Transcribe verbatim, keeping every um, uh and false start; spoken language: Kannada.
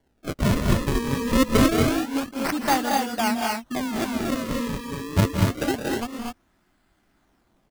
ಇರೋದ್ರಿಂದ